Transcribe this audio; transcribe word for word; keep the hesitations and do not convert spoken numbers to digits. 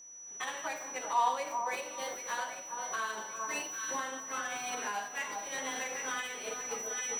And of course, you can always break this up, um, treat one time, uh, section another time if you